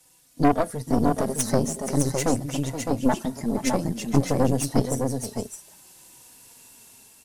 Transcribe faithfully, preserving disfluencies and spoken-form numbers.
Not everything that is faced can be changed. Nothing can be changed until it is faced.